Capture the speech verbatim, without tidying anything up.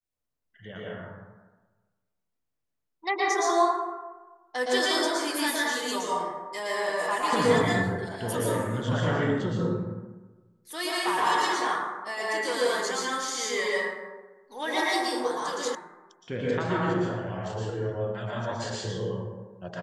是这样。那就是说，呃，这个东西算是一种呃法律上认可的诉讼，我们说算是一种诉讼。所以法律上，呃，这个只能是我认定我的这个。对，他这个说法是说男方在起诉呃